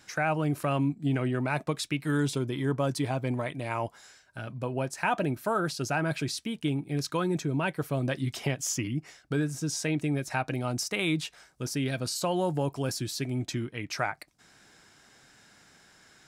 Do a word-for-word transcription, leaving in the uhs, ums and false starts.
traveling from, you know, your MacBook speakers or the earbuds you have in right now. Uh, but what's happening first is I'm actually speaking and it's going into a microphone that you can't see, but it's the same thing that's happening on stage. Let's say you have a solo vocalist who's singing to a track.